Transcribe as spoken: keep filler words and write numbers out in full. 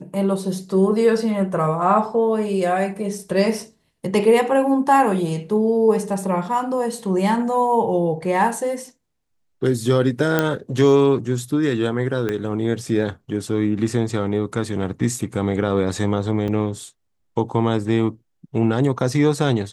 en los estudios y en el trabajo y ay, qué estrés. Eh, Te quería preguntar, oye, ¿tú estás trabajando, estudiando o qué haces? Pues yo ahorita, yo, yo estudié, yo ya me gradué de la universidad. Yo soy licenciado en educación artística. Me gradué hace más o menos poco más de un año, casi dos años.